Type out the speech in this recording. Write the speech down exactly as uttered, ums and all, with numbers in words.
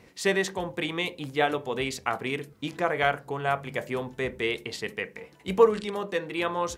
se descomprime y ya lo podéis abrir y cargar con la aplicación P P S P P. Y por último tendríamos